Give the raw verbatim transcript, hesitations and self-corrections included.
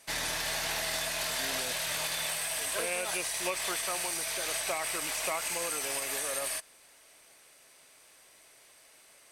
Yeah, just look for someone that's got a stock or stock motor they want to get rid of.